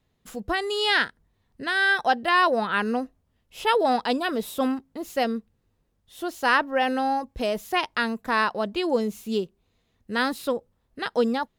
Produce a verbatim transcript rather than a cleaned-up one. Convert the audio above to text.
Fupani a na ɔda wɔn ano hwɛ wɔn anyamesom nsɛm so saa berɛ no pɛɛ sɛ anka ɔde wɔn sie, nanso na ɔnya